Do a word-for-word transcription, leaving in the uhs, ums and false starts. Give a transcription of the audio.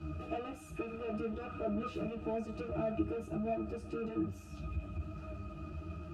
Alex Skinner did not publish any positive articles about the students.